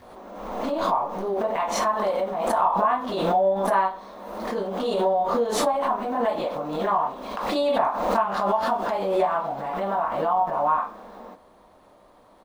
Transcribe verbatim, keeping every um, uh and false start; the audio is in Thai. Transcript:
พี่ขอดูเป็นแอคชั่นเลยได้ไหมจะออกบ้านกี่โมงจะถึงกี่โมงคือช่วยทำให้มันละเอียดกว่านี้หน่อยพี่แบบฟังคำว่าคำพยายามของแม็กได้มาหลายรอบแล้วอะ